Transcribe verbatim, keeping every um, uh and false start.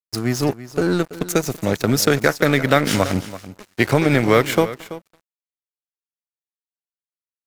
sowieso alle Prozesse von euch. Da müsst ihr euch gar keine Gedanken machen. Wir kommen in den Workshop.